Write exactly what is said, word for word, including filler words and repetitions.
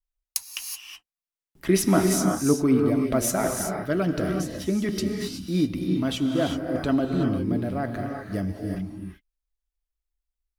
Christmas, Lokoiga, Pasaka, Valentine's, Chieng' Jotich, Idi, Mashujaa, Utamaduni, Madaraka, Jamhuri.